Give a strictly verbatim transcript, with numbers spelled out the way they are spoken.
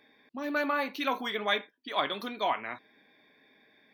ไม่ไม่ไม่ที่เราคุยกันไว้พี่อ๋อยต้องขึ้นก่อนนะ